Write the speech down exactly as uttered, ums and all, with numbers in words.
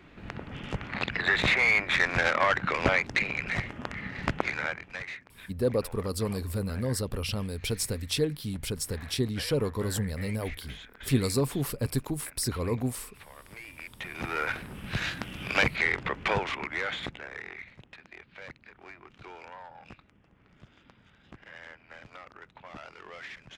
I debat prowadzonych w N N O zapraszamy przedstawicielki i przedstawicieli szeroko rozumianej nauki. Filozofów, etyków, psychologów.